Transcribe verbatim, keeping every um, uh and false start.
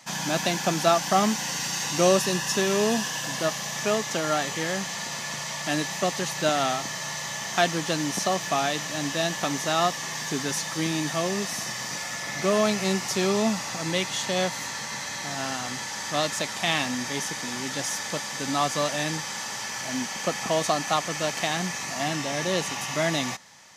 methane comes out from goes into the filter right here, and it filters the hydrogen sulfide and then comes out to this green hose going into a makeshift um, well, it's a can basically. We just put the nozzle in and put holes on top of the can, and there it is, it's burning.